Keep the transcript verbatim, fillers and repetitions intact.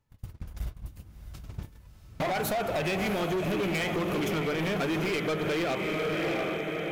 हमारे साथ अजय जी मौजूद हैं जो नए कोर्ट कमिश्नर बने हैं। अजय जी एक बार बताइए आप।